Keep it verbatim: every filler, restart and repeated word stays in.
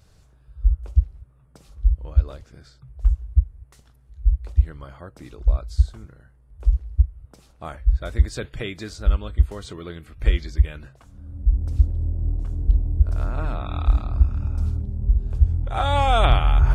Oh, I like this. I can hear my heartbeat a lot sooner. Alright, so I think it said pages that I'm looking for, so we're looking for pages again. Ah. Ah!